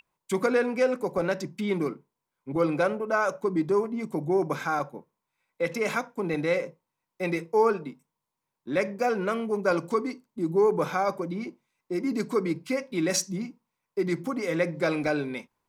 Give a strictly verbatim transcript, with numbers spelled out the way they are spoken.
cukalel ngel koko nati piindol ngol ganduɗa koɓi dowɗi ko goobo haako ete hakkunde nde e nde olɗi leggal nangungal koɓi ɗi goobo haako ɗi e ɗiɗi koɓi keɗɗi lesɗi e ɗi puɗi e leggal ngal ne